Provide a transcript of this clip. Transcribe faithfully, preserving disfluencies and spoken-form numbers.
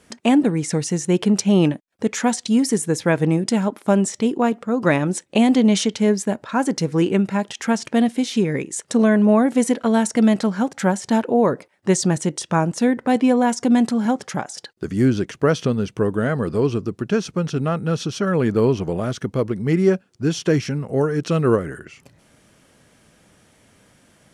and the resources they contain. The Trust uses this revenue to help fund statewide programs and initiatives that positively impact Trust beneficiaries. To learn more, visit alaska mental health trust dot org. This message sponsored by the Alaska Mental Health Trust. The views expressed on this program are those of the participants and not necessarily those of Alaska Public Media, this station, or its underwriters.